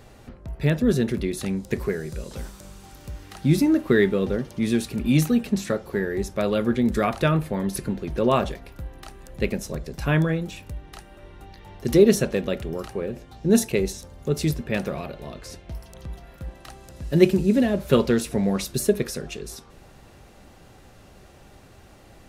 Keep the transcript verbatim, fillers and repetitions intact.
Panther is introducing the Query Builder. Using the Query Builder, users can easily construct queries by leveraging drop-down forms to complete the logic. They can select a time range, the dataset they'd like to work with. In this case, let's use the Panther audit logs. And they can even add filters for more specific searches.